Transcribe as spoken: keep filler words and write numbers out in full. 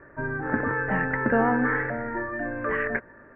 Tak, to... Tak.